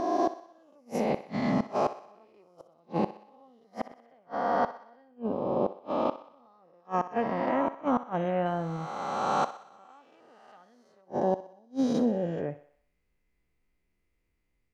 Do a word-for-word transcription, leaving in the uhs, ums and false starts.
아니면